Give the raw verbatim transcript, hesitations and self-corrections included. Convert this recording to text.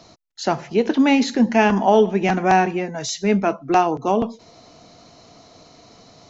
Sa'n fjirtich minsken kamen allegear jannewaarje nei swimbad Blauwe Golf.